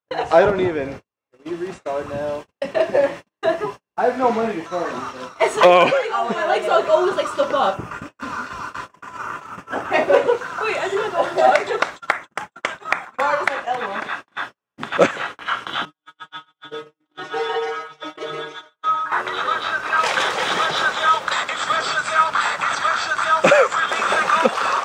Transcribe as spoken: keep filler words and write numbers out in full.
I don't even. Can we restart now? I have no money to start. It's like, oh. Like, my legs like always like stuff up. Okay, wait, wait, I do have a plug. Bar is like Ella.